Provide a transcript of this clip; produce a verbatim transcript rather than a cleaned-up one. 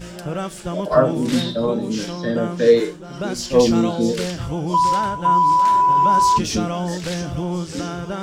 رفتم و تو شدم بس که شراب هو زدم بس که شراب هو زدم